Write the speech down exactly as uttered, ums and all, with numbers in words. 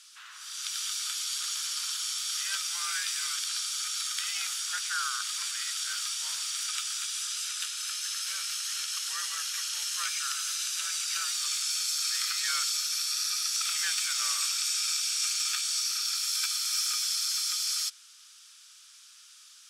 And my uh, steam pressure relief has blown. Success, we get the boiler up to full pressure. Time to turn them, the uh, steam engine on.